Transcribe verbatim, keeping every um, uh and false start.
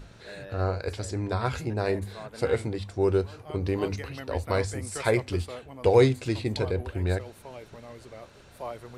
äh, etwas im Nachhinein veröffentlicht wurde und dementsprechend auch meistens zeitlich deutlich hinter der Primär